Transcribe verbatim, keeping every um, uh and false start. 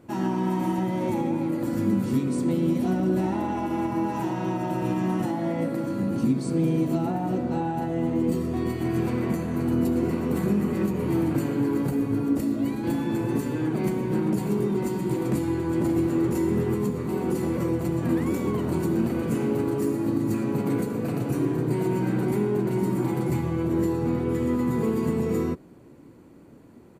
Keeps me alive, keeps me alive.